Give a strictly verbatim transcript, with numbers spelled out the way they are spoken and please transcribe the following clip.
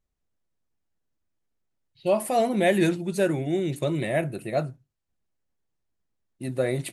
Só falando merda, ligando pro zero um falando merda, tá ligado? E daí,